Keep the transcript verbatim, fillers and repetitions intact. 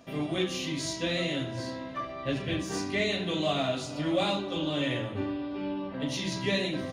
for which she stands has been scandalized throughout the land, and she's getting